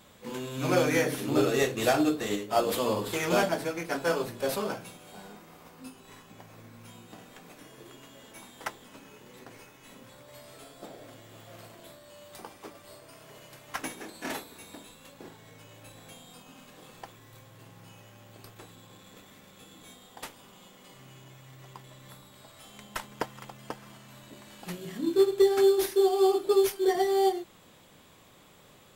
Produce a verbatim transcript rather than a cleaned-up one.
Mm, número diez. Número diez, mirándote a los ojos. Que es una canción que canta Rosita Sola. Mirándote a los ojos me